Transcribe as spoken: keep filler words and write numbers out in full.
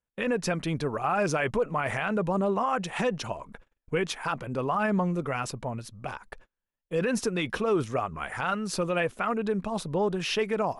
In attempting to rise, I put my hand upon a large hedgehog, which happened to lie among the grass upon its back. It instantly closed round my hand, so that I found it impossible to shake it off.